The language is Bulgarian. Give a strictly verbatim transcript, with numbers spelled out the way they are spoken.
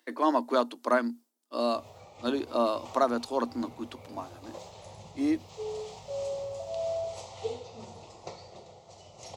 реклама, която правим, а, нали, а, правят хората, на които помагаме. И